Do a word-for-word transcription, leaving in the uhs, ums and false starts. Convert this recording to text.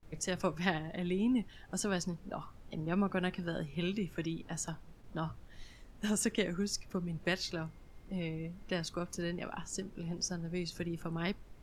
til at få være alene. Og så var jeg sådan, nå, jamen jeg må godt nok have været heldig, fordi altså, nå. Og så kan jeg huske på min bachelor, øh, da jeg skulle op til den, jeg var simpelthen så nervøs, fordi for mig